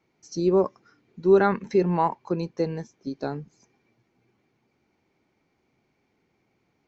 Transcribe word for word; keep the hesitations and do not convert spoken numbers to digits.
Successivo, Durham firmò con i Tennessee Titans.